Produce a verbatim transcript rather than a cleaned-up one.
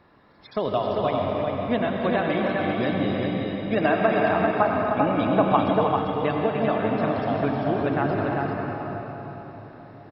受到欢迎，越南国家媒体援引越南外长范平明的话说，两国领导人将讨论如何加强。